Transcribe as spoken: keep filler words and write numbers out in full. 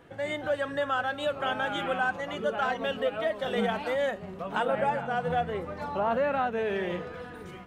इनको हमने मारा नहीं और कान्हा जी बुलाते नहीं तो ताजमहल देख के चले जाते हैं। Hello guys, Radhe Radhe Radhe Radhe.